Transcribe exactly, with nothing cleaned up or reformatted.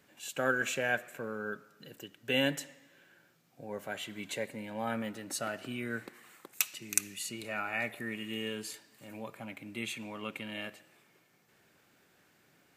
starter shaft for if it's bent, or if I should be checking the alignment inside here to see how accurate it is and what kind of condition we're looking at.